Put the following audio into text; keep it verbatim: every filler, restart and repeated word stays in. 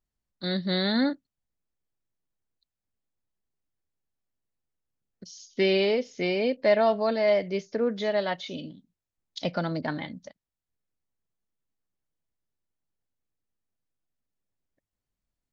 Mhm. Sì, sì, però vuole distruggere la Cina economicamente.